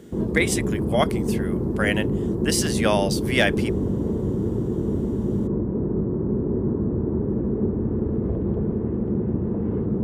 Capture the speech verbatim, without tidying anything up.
basically walking through, Brandon. This is y'all's V I P.